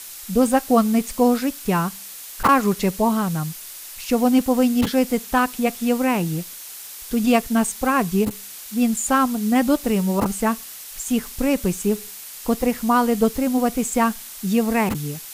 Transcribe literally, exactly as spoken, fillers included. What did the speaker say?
до законницького життя, кажучи поганам, що вони повинні жити так, як євреї, тоді як насправді він сам не дотримувався всіх приписів, котрих мали дотримуватися євреї.